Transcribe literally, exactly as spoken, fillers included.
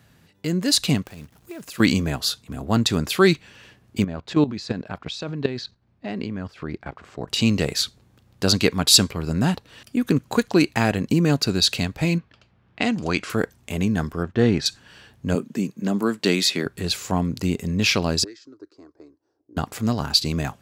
In this campaign, we have three emails, email one, two, and three. Email two will be sent after seven days, and email three after fourteen days. Doesn't get much simpler than that. You can quickly add an email to this campaign and wait for any number of days. Note the number of days here is from the initialization of the campaign, not from the last email.